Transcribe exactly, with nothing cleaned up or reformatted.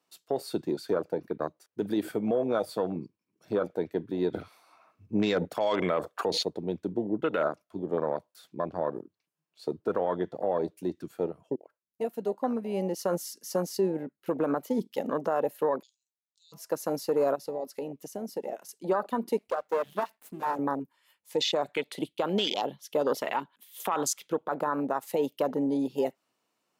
positives helt enkelt. Att det blir för många som helt enkelt blir nedtagna trots att de inte borde det på grund av att man har så dragit A I lite för hårt. Ja, för då kommer vi in i cens- censurproblematiken och där är frågan vad ska censureras och vad ska inte censureras. Jag kan tycka att det är rätt när man försöker trycka ner, ska jag då säga, falsk propaganda, fejkade nyheter